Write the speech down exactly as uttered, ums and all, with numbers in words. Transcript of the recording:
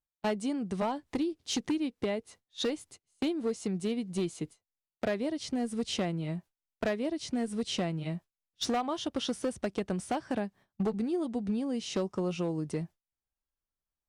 один, два, три, четыре, пять, шесть, семь, восемь, девять, десять. Проверочное звучание. Проверочное звучание. Шла Маша по шоссе с пакетом сахара, бубнила-бубнила и щелкала желуди.